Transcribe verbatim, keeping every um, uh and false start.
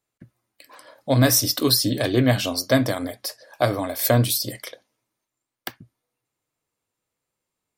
On assiste aussi à l'émergence d'Internet avant la fin du siècle.